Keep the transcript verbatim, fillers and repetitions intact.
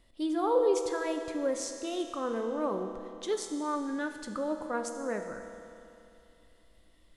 He's always tied to a stake on a rope, just long enough to go across the river.